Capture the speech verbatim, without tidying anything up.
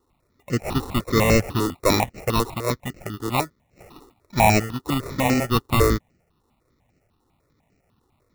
It's just a job to stop and it's not the internet. Um, you can see that the